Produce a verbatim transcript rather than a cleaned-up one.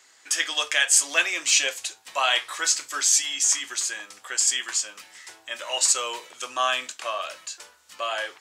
take a look at Selenium Shift by Christopher C. Severson, Chris Severson, and also The Mind Pod by